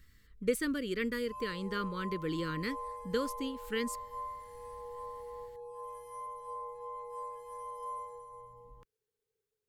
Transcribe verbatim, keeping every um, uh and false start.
December இரண்டாயிரத்து ஐந்தாம் ஆண்டு வெளியான தோஸ்தி: ஃபிரெண்ட்ஸ்